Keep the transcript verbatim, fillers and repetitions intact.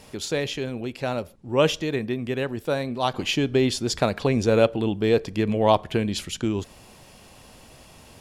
session. We kind of rushed it and didn't get everything like we should be, so this kind of cleans that up a little bit to give more opportunities for schools.